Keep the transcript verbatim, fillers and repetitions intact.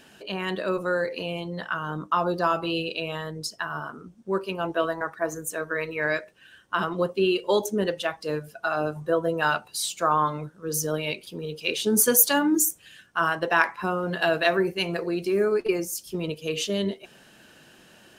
and over in um, Abu Dhabi, and um, working on building our presence over in Europe, um, with the ultimate objective of building up strong, resilient communication systems. Uh, the backbone of everything that we do is communication.